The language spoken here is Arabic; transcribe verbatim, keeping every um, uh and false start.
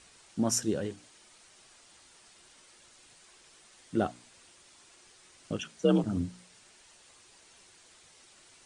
مصري أيوة. لا. هو شخصية مهمة.